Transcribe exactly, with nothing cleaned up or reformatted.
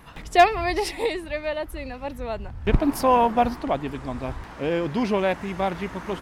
Chciałam powiedzieć, że jest rewelacyjna, bardzo ładna. Wie pan co, bardzo to ładnie wygląda. Dużo lepiej, bardziej po prostu.